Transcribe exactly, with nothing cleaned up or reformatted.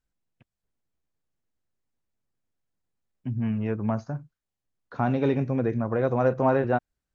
हम्म ये तो मस्त है खाने का, लेकिन तुम्हें देखना पड़ेगा, तुम्हारे तुम्हारे जान